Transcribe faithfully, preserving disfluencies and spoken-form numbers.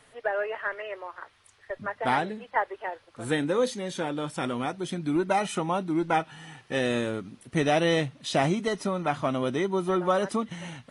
برای همه ما هست. خدمت بله. همگی تبریک عرض می‌کنم. زنده باشین ان شاءالله، سلامت باشین. درود بر شما، درود بر پدر شهیدتون و خانواده بزرگوارتون.